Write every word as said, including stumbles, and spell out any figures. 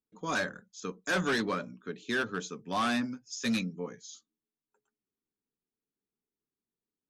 choir, so everyone could hear her sublime singing voice.